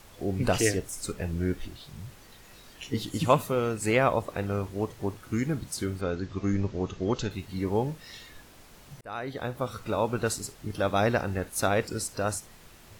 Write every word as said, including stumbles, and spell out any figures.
um okay. das jetzt zu ermöglichen. Ich, ich hoffe sehr auf eine rot-rot-grüne bzw. grün-rot-rote Regierung, da ich einfach glaube, dass es mittlerweile an der Zeit ist, dass